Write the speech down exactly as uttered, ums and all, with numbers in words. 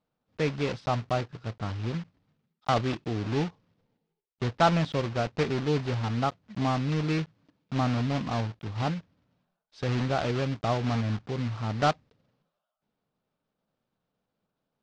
P G sampai ke katahin awi uluh Yetame sorga te ulu jahandak memilih manumun au Tuhan sehingga ewen tahu menempun hadat